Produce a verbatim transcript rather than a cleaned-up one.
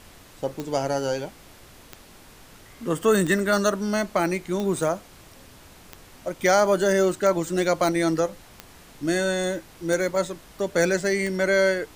सब कुछ बाहर आ जाएगा। दोस्तों इंजन के अंदर में पानी क्यों घुसा और क्या वजह है उसका घुसने का पानी अंदर, मैं मेरे पास तो पहले से ही मेरे